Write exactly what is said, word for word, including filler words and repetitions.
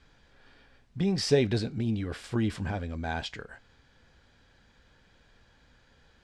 Being saved doesn't mean you are free from having a master.